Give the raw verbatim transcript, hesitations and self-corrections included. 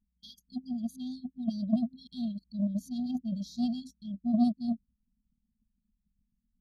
Está organizado por el grupo en los comerciales dirigidos al público